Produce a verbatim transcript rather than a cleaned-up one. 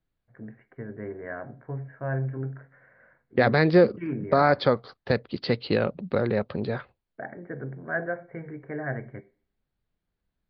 Bir fikir değil ya. Bu pozitif ayrımcılık Ya iyi bir bence şey değil daha ya. çok tepki çekiyor böyle yapınca. Bence de bunlar biraz tehlikeli hareket.